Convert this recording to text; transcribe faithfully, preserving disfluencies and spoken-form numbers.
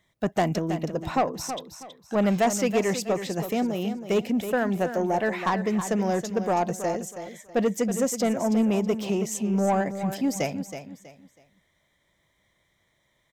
but then deleted the post. When investigators spoke to the family, they confirmed that the letter had been similar to the Broadduses, but its existence only made the case more confusing.